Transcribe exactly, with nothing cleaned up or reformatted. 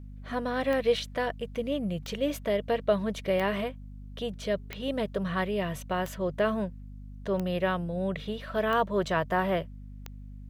हमारा रिश्ता इतने निचले स्तर पर पहुँच गया है कि जब भी मैं तुम्हारे आस पास होता हूँ तो मेरा मूड ही खराब हो जाता है।